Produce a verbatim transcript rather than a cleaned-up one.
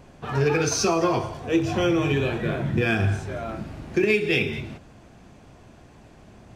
They're going to sod off. They turn on you like that. Yeah. Good evening.